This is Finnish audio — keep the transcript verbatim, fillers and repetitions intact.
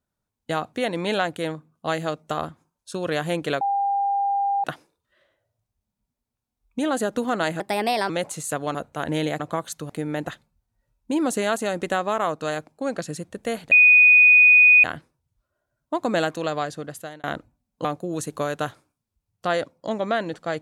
ja pienimmilläänkin aiheuttaa suuria henkilökohtaisia. Millaisia tuhonaiheuttajia meillä on metsissä vuonna tai neljä kaksituhattakymmentä? Millaisiin asioihin pitää varautua ja kuinka se sitten tehdään? Onko meillä tulevaisuudessa enää kuusikoita tai onko männyt kaikki